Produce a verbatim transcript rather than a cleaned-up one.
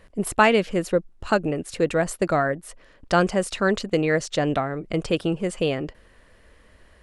In spite of his repugnance to address the guards, Dantes turned to the nearest gendarme and, taking his hand,